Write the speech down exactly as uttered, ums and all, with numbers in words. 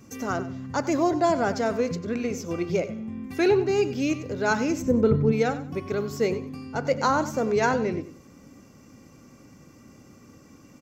ਸਥਾਨ ਅਤੇ ਹੋਰਨਾਂ ਰਾਜਾਂ ਵਿੱਚ ਰਿਲੀਜ਼ ਹੋ ਰਹੀ ਹੈ। ਫਿਲਮ ਦੇ ਗੀਤ ਰਾਹੀ ਸਿੰਬਲਪੁਰੀਆ, ਵਿਕਰਮ ਸਿੰਘ ਅਤੇ ਆਰ ਸਮਿਆਲ ਨੇ ਲਿਖੇ।